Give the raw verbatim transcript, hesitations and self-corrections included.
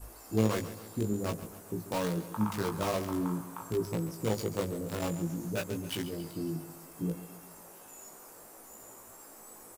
willing giving up as far as future value based on the skill set that they have? Is that the decision to, you know,